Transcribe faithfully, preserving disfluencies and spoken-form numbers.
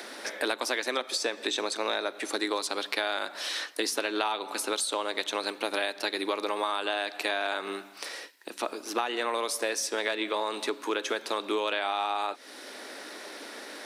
È la cosa che sembra più semplice, ma secondo me è la più faticosa, perché devi stare là con queste persone che hanno sempre fretta, che ti guardano male, che sbagliano loro stessi magari i conti, oppure ci mettono due ore a